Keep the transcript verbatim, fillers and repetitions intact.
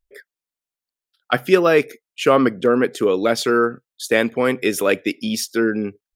I feel like Sean McDermott, to a lesser standpoint, is like the Eastern